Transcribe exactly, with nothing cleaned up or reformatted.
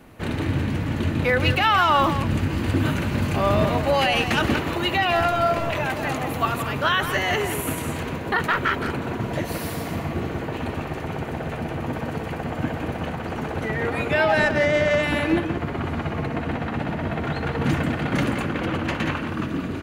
Here we go. Oh boy, up we go. Oh my gosh, I almost lost my glasses. Here we go, Evan.